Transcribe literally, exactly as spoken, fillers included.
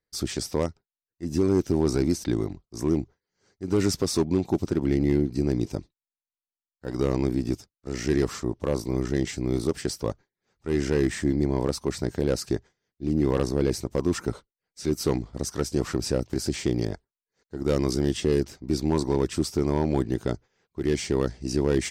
существа и делает его завистливым, злым и даже способным к употреблению динамита. Когда он увидит разжиревшую праздную женщину из общества, проезжающую мимо в роскошной коляске, лениво развалясь на подушках, с лицом раскрасневшимся от пресыщения, когда она замечает безмозглого чувственного модника, курящего и зевающего